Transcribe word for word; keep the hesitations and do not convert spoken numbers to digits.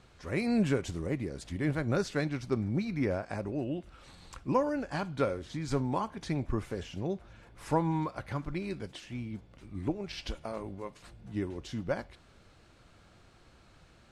stranger to the radio studio, in fact, no stranger to the media at all, Lauren Abdo. She's a marketing professional from a company that she launched uh, a year or two back.